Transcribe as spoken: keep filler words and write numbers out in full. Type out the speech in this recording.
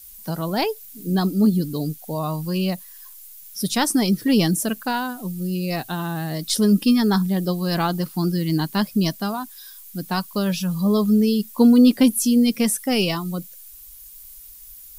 то ролей, на мою думку, ви сучасна інфлюєнсерка, ви е, членкиня наглядової ради фонду Ріната Ахметова, ви також головний комунікаційник ес ка ем. От